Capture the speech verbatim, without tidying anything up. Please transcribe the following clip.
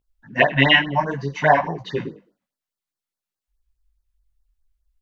That man wanted to travel too.